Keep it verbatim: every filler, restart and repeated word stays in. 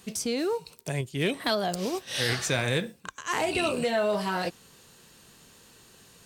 Two. Thank you. Hello. Very excited. I don't know how